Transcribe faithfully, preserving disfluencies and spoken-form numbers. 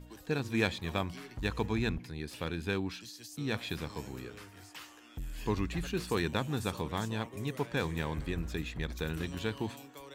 Teraz wyjaśnię wam, jak obojętny jest faryzeusz i jak się zachowuje. Porzuciwszy swoje dawne zachowania, nie popełnia on więcej śmiertelnych grzechów,